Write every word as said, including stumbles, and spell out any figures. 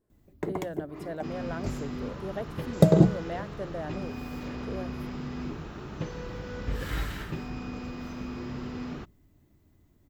Det er, når vi taler mere langsigtet. Det er rigtig fint at komme ud og mærke den der nu. Det er...